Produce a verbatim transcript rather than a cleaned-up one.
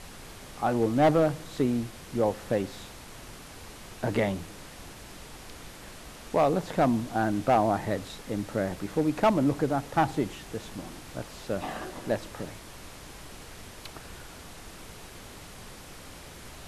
I will never see your face again. Well, let's come and bow our heads in prayer before we come and look at that passage this morning. Let's uh, let's pray.